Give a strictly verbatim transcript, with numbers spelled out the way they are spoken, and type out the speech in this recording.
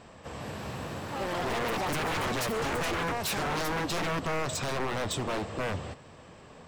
전문제로도 사용을 할 수가 있고